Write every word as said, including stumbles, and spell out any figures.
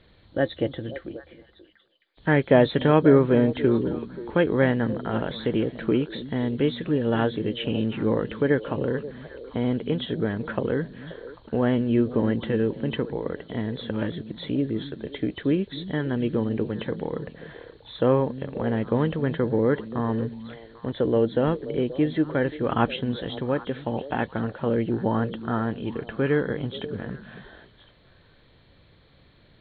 let's get to the tweak. Alright guys, so today I'll be reviewing two quite random uh, Cydia tweaks, and basically allows you to change your Twitter color and Instagram color when you go into Winterboard. And so as you can see, these are the two tweaks, and let me go into Winterboard. So when I go into Winterboard, um, once it loads up, it gives you quite a few options as to what default background color you want on either Twitter or Instagram.